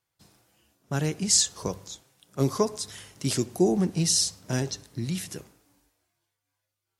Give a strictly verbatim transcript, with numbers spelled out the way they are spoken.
Maar hij is God. Een God die gekomen is uit liefde.